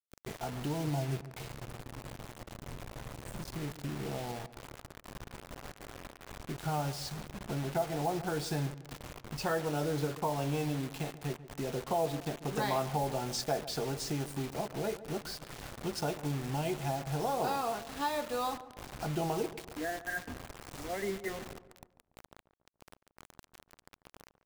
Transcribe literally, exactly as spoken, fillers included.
Abdul Malik. Let's see if you will. Because when you're talking to one person, it's hard when others are calling in and you can't take the other calls. You can't put them right on hold on Skype. So let's see if we. Oh wait, looks looks like we might have. Hello. Oh, hi Abdul. Abdul Malik. Yeah. How are you?